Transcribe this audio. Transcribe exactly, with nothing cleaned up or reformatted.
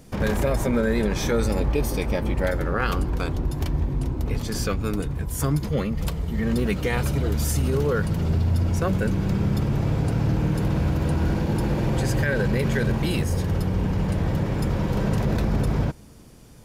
But it's not something that even shows on the dipstick after you drive it around, but it's just something that at some point you're gonna need a gasket or a seal or something. Just kind of the nature of the beast.